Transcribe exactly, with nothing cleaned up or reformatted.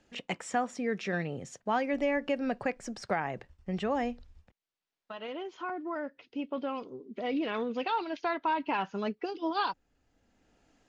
Excelsior Journeys. While you're there, give them a quick subscribe. Enjoy. But it is hard work. People don't, you know, everyone's like, oh, I'm going to start a podcast. I'm like, good luck.